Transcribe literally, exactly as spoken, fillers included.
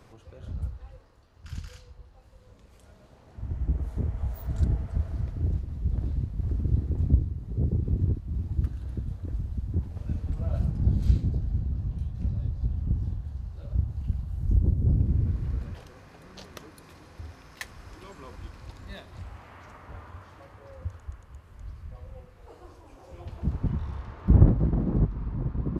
Успешно.